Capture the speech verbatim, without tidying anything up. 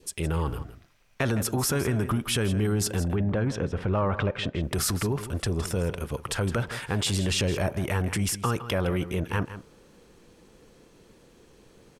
in Arnhem. Ellen's also in the group show Mirrors and Windows at the Falara Collection in Dusseldorf until the third of October, and she's in a show at the Andries Ike Gallery in Amsterdam.